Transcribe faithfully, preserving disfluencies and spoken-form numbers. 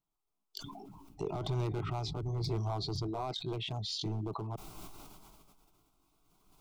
The Automaker Transport Museum houses a large collection of steam locomotives.